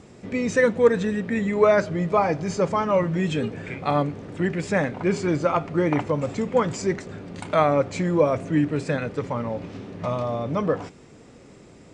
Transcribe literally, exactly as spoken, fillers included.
Second quarter G D P U S revised. This is a final revision, um, three percent. This is upgraded from a two point six uh, to uh, three percent at the final uh, number.